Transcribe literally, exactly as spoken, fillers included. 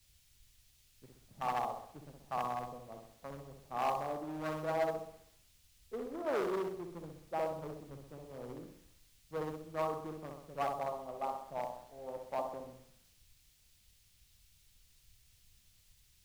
different cars, different cars, and like playing the car maybe one day. It really is just an insane piece of machinery where it's no different to like buying a laptop or a fucking